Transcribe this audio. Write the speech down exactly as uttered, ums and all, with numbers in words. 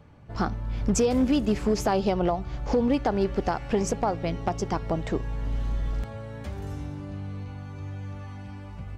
Phang J N V Difu Sai Hemalong Humri Tami Puta Principal Ben Pachatak Pontu